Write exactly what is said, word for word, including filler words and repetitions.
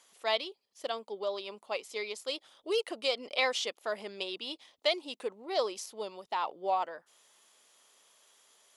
"Freddie," said Uncle William quite seriously, "we could get an airship for him maybe, then he could really swim without water."